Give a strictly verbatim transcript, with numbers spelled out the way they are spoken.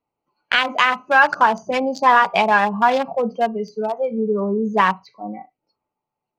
از افراد خواسته می‌شود ارائه‌های خود را به صورت ویدئویی ضبط کنند.